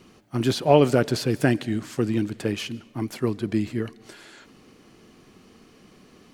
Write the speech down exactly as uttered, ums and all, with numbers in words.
I'm just all of that to say thank you for the invitation. I'm thrilled to be here.